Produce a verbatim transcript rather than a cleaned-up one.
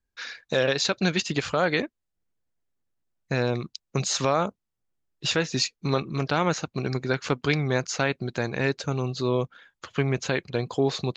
Äh, ich habe eine wichtige Frage. Ähm, und zwar, ich weiß nicht, man, man damals hat man immer gesagt, verbring mehr Zeit mit deinen Eltern und so, verbring mehr Zeit mit deinen Großmutter